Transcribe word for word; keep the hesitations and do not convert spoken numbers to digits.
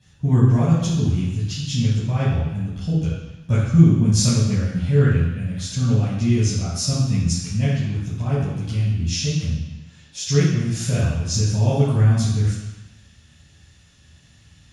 who were brought up to believe the teaching of the Bible and the pulpit, but who, when some of their inherited and external ideas about some things connected with the Bible began to be shaken, straightway fell as if all the grounds of their